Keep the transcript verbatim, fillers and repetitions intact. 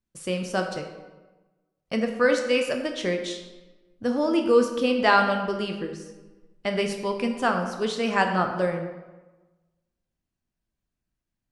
Same subject. In the first days of the church, the Holy Ghost came down on believers, and they spoke in tongues which they had not learned.